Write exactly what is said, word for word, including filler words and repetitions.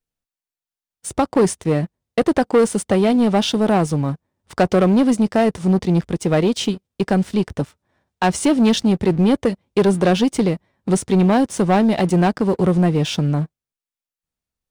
Спокойствие – это такое состояние вашего разума, в котором не возникает внутренних противоречий и конфликтов, а все внешние предметы и раздражители воспринимаются вами одинаково уравновешенно.